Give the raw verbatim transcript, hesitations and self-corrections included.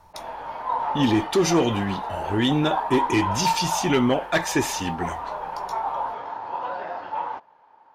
Il est aujourd'hui en ruine et est difficilement accessible.